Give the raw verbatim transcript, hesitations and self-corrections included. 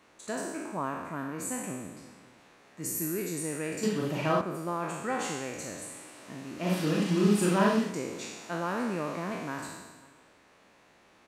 doesn't require primary settlement. The sewage is aerated with the help of large brush aerators, and the effluent moves around the ditch, allowing the organic matter